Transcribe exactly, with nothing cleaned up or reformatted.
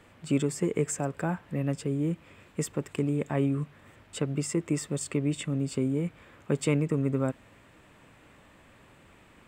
Zero से एक साल का रहना चाहिए। इस पद के लिए आयु छब्बीस से तीस वर्ष के बीच होनी चाहिए और चयनित उम्मीदवार